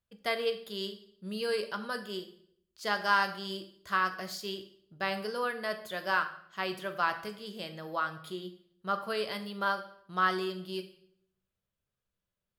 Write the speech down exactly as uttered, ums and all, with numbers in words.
ꯇꯔꯦꯠꯀꯤ ꯃꯤꯑꯣꯏ ꯑꯃꯒꯤ ꯆꯥꯒꯥꯒꯤ ꯊꯥꯛ ꯑꯁꯤ ꯕꯦꯡꯒꯂꯣꯔ ꯅꯠꯇ꯭ꯔꯒ ꯍꯥꯏꯗ꯭ꯔꯕꯥꯗꯇꯒꯤ ꯍꯦꯟꯅ ꯋꯥꯡꯈꯤ, ꯃꯈꯣꯏ ꯑꯅꯤꯃꯛ ꯃꯥꯂꯦꯝꯒꯤ